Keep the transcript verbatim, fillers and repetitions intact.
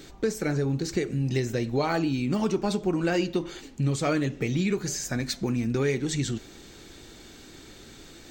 pues transeúntes que les da igual y no, yo paso por un ladito, no saben el peligro que se están exponiendo ellos y sus